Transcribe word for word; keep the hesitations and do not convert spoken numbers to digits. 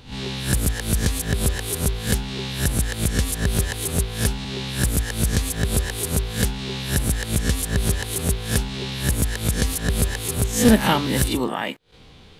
Leave a comment if you would like.